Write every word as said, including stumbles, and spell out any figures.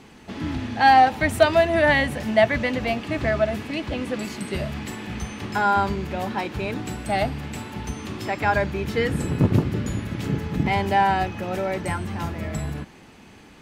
Uh, for someone who has never been to Vancouver, what are three things that we should do? Um, go hiking. Okay. Check out our beaches. And uh, go to our downtown area.